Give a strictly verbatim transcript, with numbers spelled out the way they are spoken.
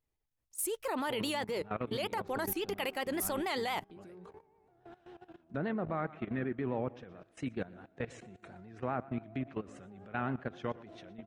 சீக்கிரமா ரெடியாகு. லேட்டா போனா சீட்டு கிடைக்காதுன்னு சொன்னேன்ல. Da nema bake, ne bi bilo očeva, cigana, pesnika, ni zlatnih Beatlesa, ni Branka Ćopića, ni